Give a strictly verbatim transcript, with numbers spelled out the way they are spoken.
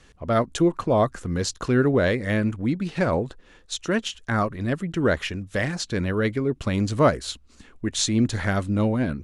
About two o'clock the mist cleared away, and we beheld, stretched out in every direction, vast and irregular plains of ice, which seemed to have no end.